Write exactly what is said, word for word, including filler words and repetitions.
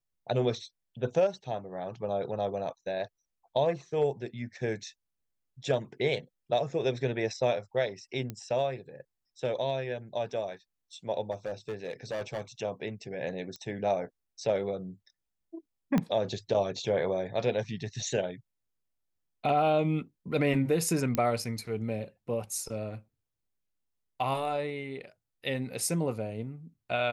And almost the first time around when I when I went up there, I thought that you could jump in. Like I thought there was going to be a site of grace inside of it. So I um I died on my first visit because I tried to jump into it and it was too low. So um I just died straight away. I don't know if you did the same. Um, I mean, this is embarrassing to admit, but uh, I, in a similar vein, uh,